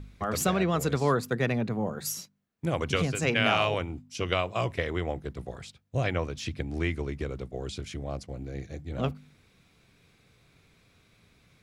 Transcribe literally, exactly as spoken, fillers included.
If somebody wants voice. a divorce, they're getting a divorce. No, but Joe says no, no, and she'll go, okay, we won't get divorced. Well, I know that she can legally get a divorce if she wants one. They, you know. Look.